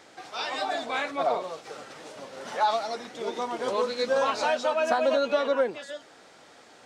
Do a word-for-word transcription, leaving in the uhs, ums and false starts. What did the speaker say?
সামনে দোয়া করবেন।